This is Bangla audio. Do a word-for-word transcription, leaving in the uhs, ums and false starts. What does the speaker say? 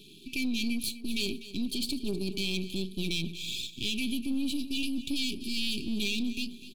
ম্যানেজ করে আমি চেষ্টা করবো এটা আর কি করে। আর যদি তুমি সকালে উঠে যে ব্যায়ামটা